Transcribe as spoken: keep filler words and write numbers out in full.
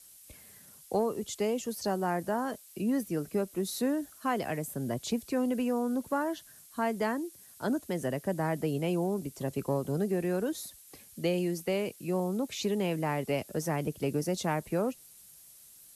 O üçte şu sıralarda Yüzyıl Köprüsü Hal arasında çift yönlü bir yoğunluk var. Hal'den Anıt Mezar'a kadar da yine yoğun bir trafik olduğunu görüyoruz. D yüzde yoğunluk Şirinevler'de özellikle göze çarpıyor.